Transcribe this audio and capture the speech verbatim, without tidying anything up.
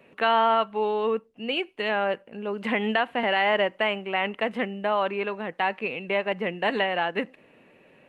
का वो नहीं अ, लोग झंडा फहराया रहता है, इंग्लैंड का झंडा, और ये लोग हटा के इंडिया का झंडा लहरा देते